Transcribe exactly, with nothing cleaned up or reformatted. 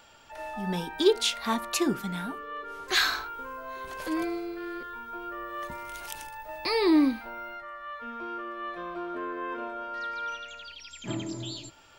You may each have two for now. mm. Mm.